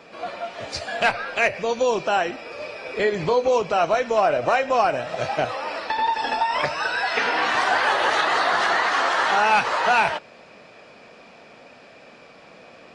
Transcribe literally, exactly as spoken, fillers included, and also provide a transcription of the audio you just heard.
Vão voltar, hein? Eles vão voltar, vai embora, vai embora. Ah, ah.